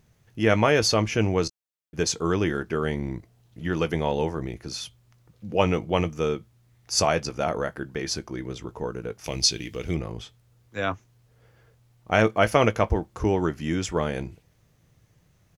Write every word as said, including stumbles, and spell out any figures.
Yeah, my assumption was this earlier during You're Living All Over Me, because one one of the sides of that record basically was recorded at Fun City, but who knows? Yeah. I I found a couple cool reviews, Ryan.